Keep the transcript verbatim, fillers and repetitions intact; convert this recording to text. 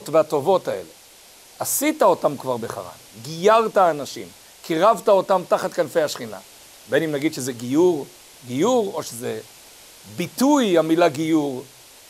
והטובות האלה. עשית אותם כבר בחרן, גיירת אנשים, קירבת אותם תחת כנפי השכינה. בין אם נגיד שזה גיור, גיור, או שזה ביטוי המילה גיור,